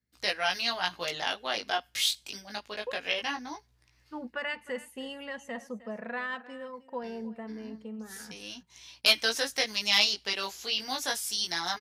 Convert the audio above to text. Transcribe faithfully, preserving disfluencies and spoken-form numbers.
Subterráneo bajo el agua y va psh, en una pura carrera, ¿no? Súper accesible, o sea, súper rápido. Cuéntame, ¿qué más? Sí. Entonces terminé ahí, pero fuimos así, nada